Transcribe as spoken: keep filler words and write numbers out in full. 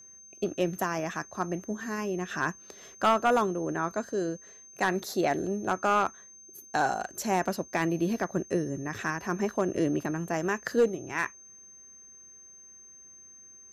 อิ่มเอมใจอะค่ะความเป็นผู้ให้นะคะก็ก็ลองดูเนาะก็คือการเขียนแล้วก็แชร์ประสบการณ์ดีๆให้กับคนอื่นนะคะทำให้คนอื่นมีกำลังใจมากขึ้นอย่างเงี้ย